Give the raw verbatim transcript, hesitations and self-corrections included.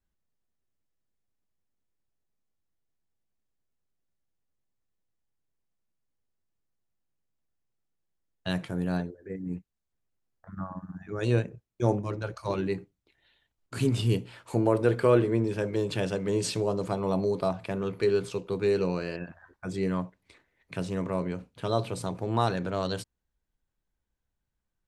Eh, capirai, come vedi. No, io, io- io ho un border collie, quindi ho un border collie, quindi sai, ben- cioè, sai benissimo quando fanno la muta, che hanno il pelo e il sottopelo e casino, casino proprio. Tra l'altro sta un po' male, però adesso